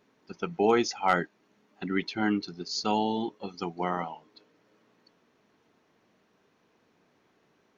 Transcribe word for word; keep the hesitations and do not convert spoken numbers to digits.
that the boy's heart had returned to the soul of the world.